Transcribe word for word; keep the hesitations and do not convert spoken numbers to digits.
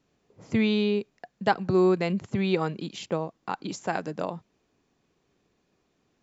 three dark blue then three on each door uh each side of the door